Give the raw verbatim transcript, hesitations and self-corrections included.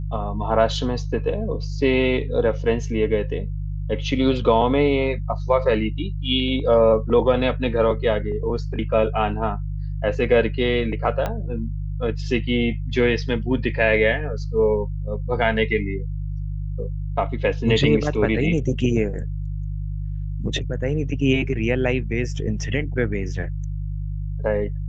अ, महाराष्ट्र में स्थित है, उससे रेफ़रेंस लिए गए थे। एक्चुअली उस गाँव में ये अफ़वाह फैली थी कि अ, लोगों ने अपने घरों के आगे "ओस त्रिकाल आन्हा" ऐसे करके लिखा था अ, जिससे कि जो इसमें भूत दिखाया गया है उसको अ, भगाने के लिए। तो काफ़ी मुझे ये फ़ैसिनेटिंग बात स्टोरी पता ही थी। नहीं थी कि ये मुझे पता ही नहीं थी कि ये एक रियल लाइफ़ बेस्ड इंसिडेंट पे बेस्ड है। राइट।